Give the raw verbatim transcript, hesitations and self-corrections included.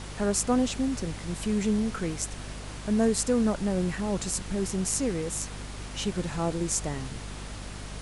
Her astonishment and confusion increased, and though still not knowing how to suppose him serious, she could hardly stand.